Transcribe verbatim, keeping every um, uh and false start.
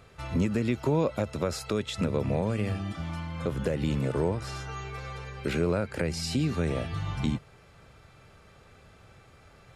Недалеко от Восточного моря, в долине роз, жила красивая и